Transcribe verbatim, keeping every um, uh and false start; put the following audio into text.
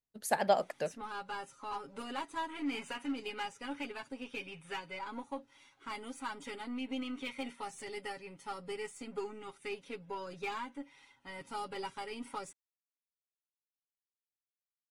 بسعادة اكتر. اسمها بدخواه. دولت طرح نهضت ملی مسکن رو خیلی وقته که کلید زده، اما خب هنوز همچنان میبینیم که خیلی فاصله داریم تا برسیم به اون نقطه‌ای که باید، تا بالاخره این فاصله